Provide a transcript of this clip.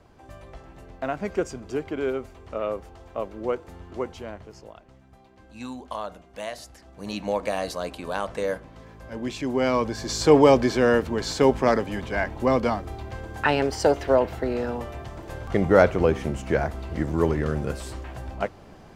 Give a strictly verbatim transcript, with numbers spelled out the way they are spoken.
And I think that's indicative of, of what, what Jack is like. You are the best. We need more guys like you out there. I wish you well. This is so well deserved. We're so proud of you, Jack. Well done. I am so thrilled for you. Congratulations, Jack. You've really earned this.